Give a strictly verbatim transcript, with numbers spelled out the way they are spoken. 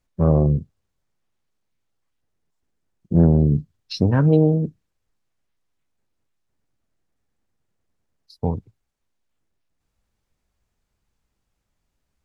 うん、うん。ちなみに、そう、